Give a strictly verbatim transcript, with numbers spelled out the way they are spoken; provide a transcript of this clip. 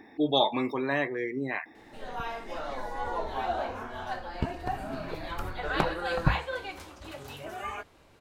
กูบอกมึงคนแรกเลยเนี่ย